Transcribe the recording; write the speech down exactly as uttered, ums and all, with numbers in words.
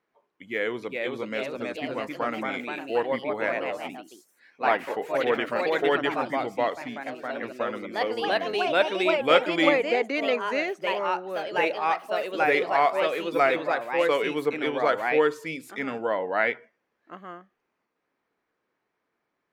Yeah, it was a yeah, it was a mess because the people in front of me, four people had no seats. Like four, four, four different, four, four different people bought seats in front, in front of me. Luckily, luckily, luckily, wait, luckily, wait, that didn't exist. They, uh, so they, uh, so it was like, they, uh, so it was like, it was like, four so it was, a, it was like four seats in a row, right? Uh huh.